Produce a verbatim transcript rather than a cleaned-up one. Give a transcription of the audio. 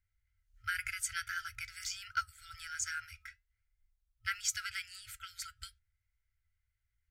Margaret se natáhla ke dveřím a uvolnila zámek. Na místo vedle ní vklouzl Bob.